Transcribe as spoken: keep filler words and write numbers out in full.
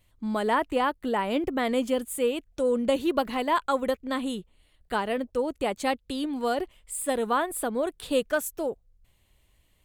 मला त्या क्लायंट मॅनेजरचे तोंडही बघायला आवडत नाही, कारण तो त्याच्या टीमवर सर्वांसमोर खेकसतो.